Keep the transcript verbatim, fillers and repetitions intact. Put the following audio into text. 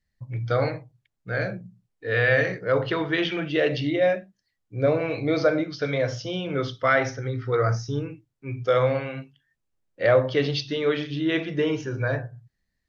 Então, né? É, é o que eu vejo no dia a dia. Não, meus amigos também assim, meus pais também foram assim. Então, é o que a gente tem hoje de evidências, né?